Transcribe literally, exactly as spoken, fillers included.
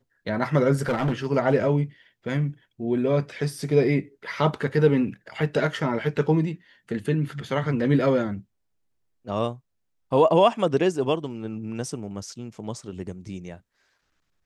يعني احمد عز كان عامل شغل عالي قوي، فاهم؟ واللي هو تحس كده ايه، حبكه كده بين حته اكشن على حته كوميدي في الفيلم، بصراحه كان جميل قوي يعني. اه. هو هو احمد رزق برضو من الناس الممثلين في مصر اللي جامدين يعني.